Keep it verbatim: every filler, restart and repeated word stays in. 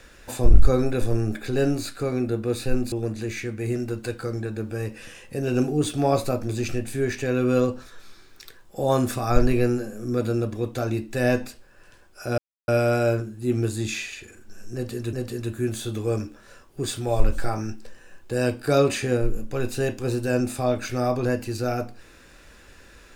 Von Kongde von Klins Kongde bis hin zu ordentliche Behinderte Kongde dabei in dem Ausmaß, das man sich nicht vorstellen will. Und vor allen Dingen mit einer Brutalität, äh, die man sich nicht in, nicht in der Künste drum ausmalen kann. Der kölsche Polizeipräsident Falk Schnabel hat gesagt,